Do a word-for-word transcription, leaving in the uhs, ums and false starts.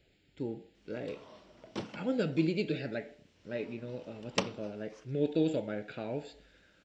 to like I want the ability to have like like you know uh what's that thing called like motors on my calves